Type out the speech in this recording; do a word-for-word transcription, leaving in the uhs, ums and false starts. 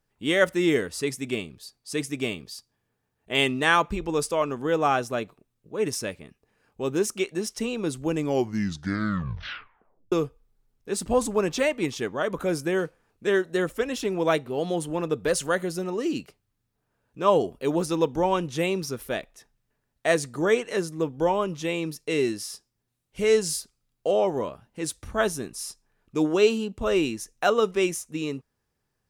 Year after year, sixty games, sixty games. And now people are starting to realize, like, wait a second. Well, this this team is winning all these games. They're supposed to win a championship, right? Because they're they're they're finishing with like almost one of the best records in the league. No, it was the LeBron James effect. As great as LeBron James is, his aura, his presence, the way he plays elevates the